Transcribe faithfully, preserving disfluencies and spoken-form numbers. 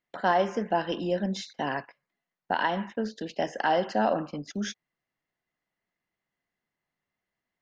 Preise variieren stark, beeinflusst durch das Alter und den Zustand